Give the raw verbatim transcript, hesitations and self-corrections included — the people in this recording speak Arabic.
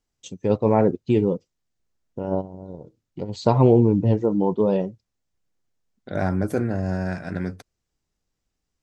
عشان في رقم أعلى بكتير دلوقتي. ف أنا الصراحة مؤمن بهذا الموضوع يعني. عامة آه، أنا